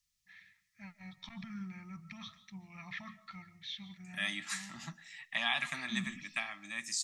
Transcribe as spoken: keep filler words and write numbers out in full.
آه، قابل للضغط وهفكر والشغل ده، لا ايوه. فاهم. ايوه، عارف انا الليفل بتاع بدايه